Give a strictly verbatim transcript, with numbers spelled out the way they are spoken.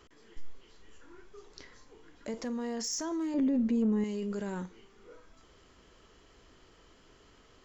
это моя самая любимая игра